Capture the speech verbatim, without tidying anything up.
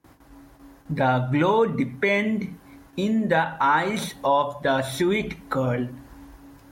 The glow deepened in the eyes of the sweet girl.